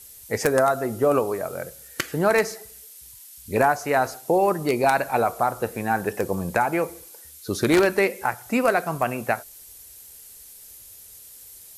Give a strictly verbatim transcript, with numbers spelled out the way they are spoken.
Ese debate yo lo voy a ver. Señores, gracias por llegar a la parte final de este comentario. Suscríbete, activa la campanita